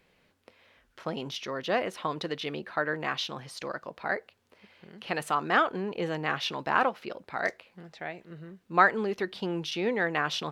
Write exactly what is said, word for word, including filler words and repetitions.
Plains, Georgia is home to the Jimmy Carter National Historical Park. Mm-hmm. Kennesaw Mountain is a national battlefield park. That's right. Mm-hmm. Martin Luther King Junior National